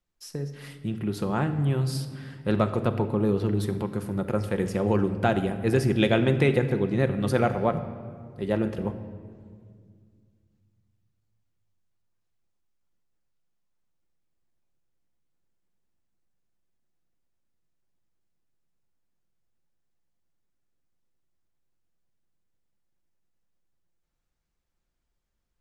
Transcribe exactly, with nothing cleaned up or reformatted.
meses, incluso años. El banco tampoco le dio solución porque fue una transferencia voluntaria. Es decir, legalmente ella entregó el dinero, no se la robaron. Ella lo entregó.